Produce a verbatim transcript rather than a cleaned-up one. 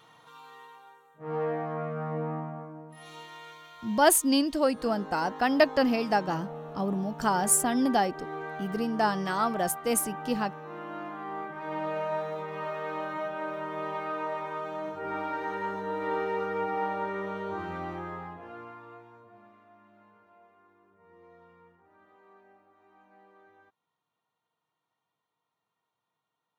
Bus ನಿಂತ್ ಹೋಯ್ತು ಅಂತ ಕಂಡಕ್ಟರ್ ಹೇಳ್ದಾಗ ಅವ್ರ್ ಮುಖ ಸಣ್ಣದಾಯ್ತು. ಇದ್ರಿಂದ ನಾವ್ ರಸ್ತೆ ಸಿಕ್ಕಿ ಹಾಕಿ